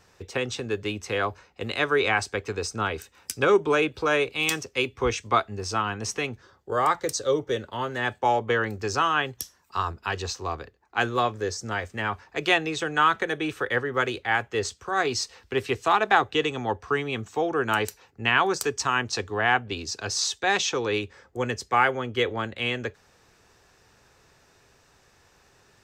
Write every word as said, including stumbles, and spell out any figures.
Attention to detail in every aspect of this knife. No blade play and a push button design. This thing rockets open on that ball bearing design. Um, I just love it. I love this knife. Now, again, these are not going to be for everybody at this price, but if you thought about getting a more premium folder knife, now is the time to grab these, especially when it's buy one, get one, and the